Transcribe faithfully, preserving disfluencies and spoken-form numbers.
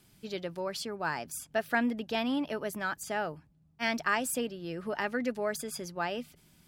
to divorce your wives, but from the beginning it was not so. And I say to you, whoever divorces his wife